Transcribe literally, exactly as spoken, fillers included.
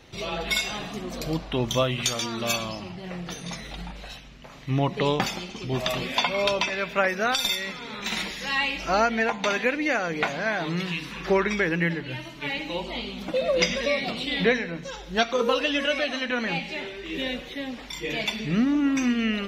ओ तो भाईशाला मोटो बुटो। ओ मेरे फ्राइज आ गए। आ मेरा बर्गर भी आ गया है। कोल्ड ड्रिंक भेज डेढ़ लीटर डेढ़ लीटर या बल्कि लीटर भेज लीटर में। हम्म